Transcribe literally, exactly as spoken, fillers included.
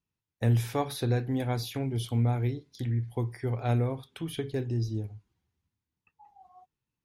Elle force l'admiration de son mari qui lui procure alors tout ce qu'elle désire.